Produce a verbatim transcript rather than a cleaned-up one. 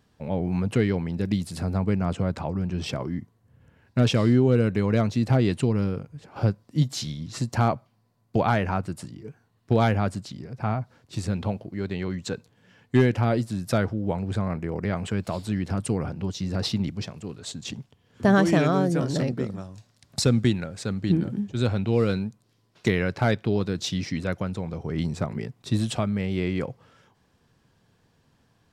哦，我们最有名的例子常常被拿出来讨论就是小玉。那小玉为了流量，其实他也做了很一集是他不爱他自己了，不爱他自己了，他其实很痛苦，有点忧郁症，因为他一直在乎网络上的流量，所以导致于他做了很多其实他心里不想做的事情。但他想要有那个生病了，生病了，嗯、就是很多人给了太多的期许在观众的回应上面，其实传媒也有。